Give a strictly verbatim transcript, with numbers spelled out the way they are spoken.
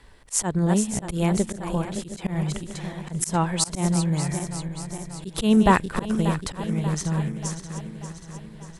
Suddenly, at the end of the court, he turned and saw her standing there. He came back quickly and took her in his arms.